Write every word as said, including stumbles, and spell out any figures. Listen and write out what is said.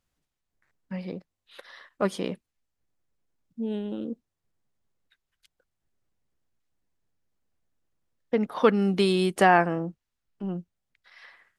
โอเคโอเคอืมเป็นคนดีจังอืม